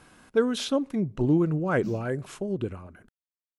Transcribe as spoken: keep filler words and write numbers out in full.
There was something blue and white lying folded on it.